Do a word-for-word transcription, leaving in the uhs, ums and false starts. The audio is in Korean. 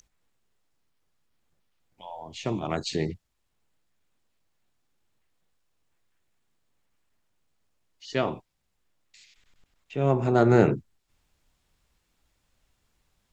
어, 시험 많았지. 시험. 시험 하나는